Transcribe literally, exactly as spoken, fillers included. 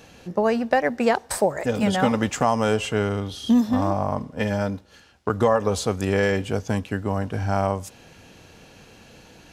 Boy, you better be up for it. Yeah, you there's know? going to be trauma issues, mm-hmm. um, and regardless of the age, I think you're going to have